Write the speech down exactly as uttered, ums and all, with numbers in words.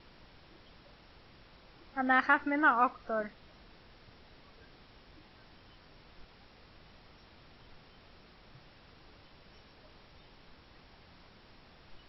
انا اخاف منها اكتر.